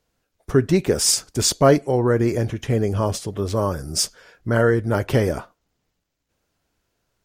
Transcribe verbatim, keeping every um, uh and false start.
Perdiccas, despite already entertaining hostile designs, married Nicaea.